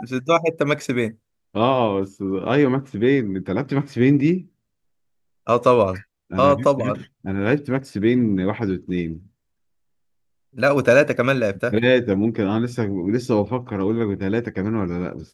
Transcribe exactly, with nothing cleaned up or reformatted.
مش ادوها حته ماكس بين. اه بس ايوه ماكس بين، انت لعبت ماكس بين دي؟ اه طبعا. انا اه طبعا. لعبت انا لعبت ماكس بين واحد واثنين. لا وثلاثه كمان لعبتها. ثلاثة ممكن، انا لسه لسه بفكر اقول لك ثلاثة كمان ولا لا، بس